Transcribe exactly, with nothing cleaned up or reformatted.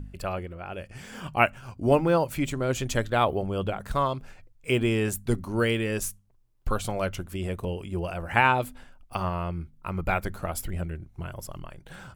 talking about it. All right, One Wheel Future Motion. Check it out, one wheel dot com. It is the greatest personal electric vehicle you will ever have. Um, I'm about to cross three hundred miles on mine.